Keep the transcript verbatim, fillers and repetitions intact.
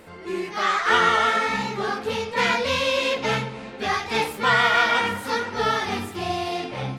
Überall, wo Kinder leben, wird es Wort zum Wohlens geben.